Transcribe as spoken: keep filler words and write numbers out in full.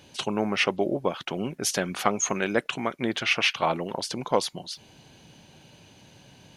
astronomischer Beobachtungen ist der Empfang von elektromagnetischer Strahlung aus dem Kosmos.